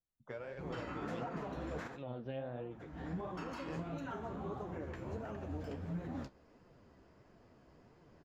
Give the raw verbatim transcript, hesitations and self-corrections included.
Caray, no sé, marica.